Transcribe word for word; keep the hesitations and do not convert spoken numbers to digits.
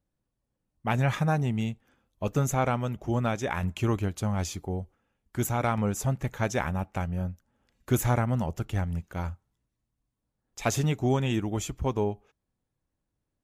만일 하나님이 어떤 사람은 구원하지 않기로 결정하시고 그 사람을 선택하지 않았다면 그 사람은 어떻게 합니까? 자신이 구원에 이르고 싶어도